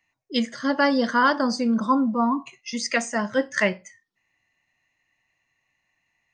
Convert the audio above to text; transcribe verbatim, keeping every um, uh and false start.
Il travaillera dans une grande banque jusqu'à sa retraite.